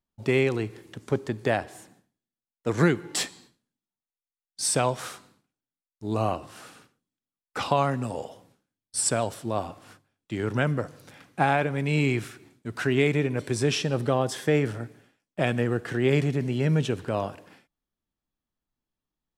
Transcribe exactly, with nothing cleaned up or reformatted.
daily to put to death the root, self-love, carnal self-love. Do you remember? Adam and Eve were created in a position of God's favor, and they were created in the image of God.